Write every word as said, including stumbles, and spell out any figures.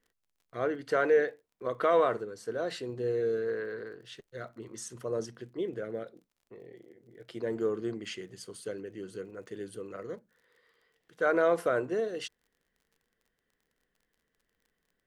Abi bir tane vaka vardı mesela. Şimdi e, şey yapmayayım, isim falan zikretmeyeyim de ama e, yakinen gördüğüm bir şeydi sosyal medya üzerinden, televizyonlardan. Bir tane hanımefendi